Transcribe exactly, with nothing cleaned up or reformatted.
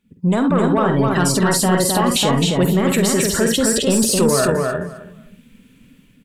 Number, Number one in customer, customer satisfaction, satisfaction with mattresses, mattresses purchased, purchased in store. In store.